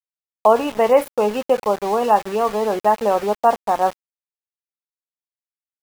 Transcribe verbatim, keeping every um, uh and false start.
Hori berezko egiteko duela dio gero idazle oriotar zarauztarrak.